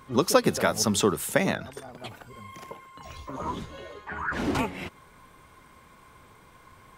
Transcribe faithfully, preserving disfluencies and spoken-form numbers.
Looks like it's got some sort of fan.